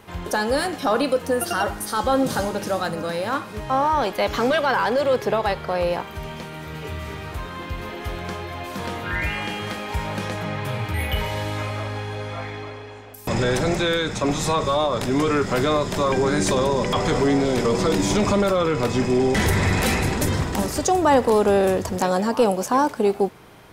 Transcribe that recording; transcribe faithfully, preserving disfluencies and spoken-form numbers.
장은 별이 붙은 사 번 방으로 들어가는 거예요. 어, 이제 박물관 안으로 들어갈 거예요. 네, 현재 잠수사가 유물을 발견했다고 해서 앞에 보이는 이런 수중 카메라를 가지고 어, 수중 발굴을 담당한 학예연구사 그리고